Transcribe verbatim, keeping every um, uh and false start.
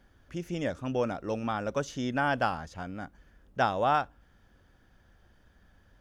พี่ซีเนี่ยข้างบนอะลงมาแล้วก็ชี้หน้าด่าฉันอะด่าว่า